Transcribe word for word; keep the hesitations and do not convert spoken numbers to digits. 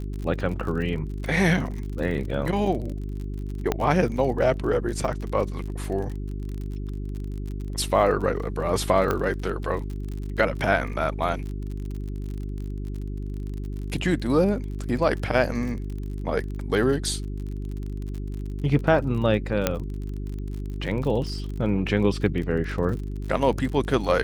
Like I'm Kareem. Damn. There you go. Yo. Yo, I had no rapper ever talked about this before. It's fire right there, bro. It's fire right there, bro. You gotta patent that line. Could you do that? Could you, like, patent, like, lyrics? You could patent, like, uh, jingles. And jingles could be very short. I know people could, like,